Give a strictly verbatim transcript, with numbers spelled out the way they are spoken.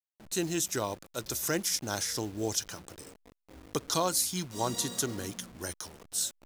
in his job at the French National Water Company because he wanted to make records.